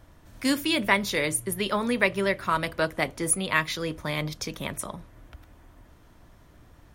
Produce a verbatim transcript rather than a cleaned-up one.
Goofy Adventures is the only regular comic book that Disney actually planned to cancel.